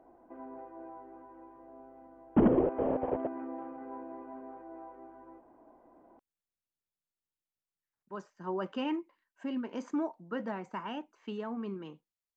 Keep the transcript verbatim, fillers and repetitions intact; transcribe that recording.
بص، هو كان فيلم اسمه بضع ساعات في يوم ما.